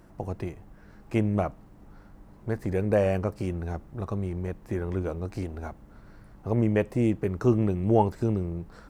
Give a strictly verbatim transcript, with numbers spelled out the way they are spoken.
ปกติกินแบบเม็ดสีแดงๆก็กินครับแล้วก็มีเม็ดสีเหลืองๆก็กินครับแล้วก็มีเม็ดที่เป็นครึ่งหนึ่งม่วงครึ่งหนึ่ง